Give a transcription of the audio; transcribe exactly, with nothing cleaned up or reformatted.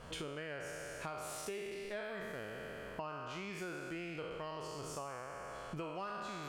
to Emmaus have staked everything on Jesus being the promised Messiah, the one to